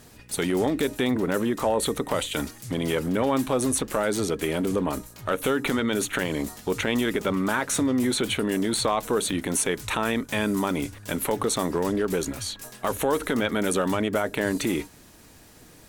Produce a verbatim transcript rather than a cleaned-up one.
So you won't get dinged whenever you call us with a question, meaning you have no unpleasant surprises at the end of the month. Our third commitment is training. We'll train you to get the maximum usage from your new software so you can save time and money and focus on growing your business. Our fourth commitment is our money-back guarantee.